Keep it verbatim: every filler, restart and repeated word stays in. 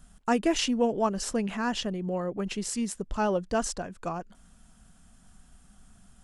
I guess she won't want to sling hash anymore when she sees the pile of dust I've got.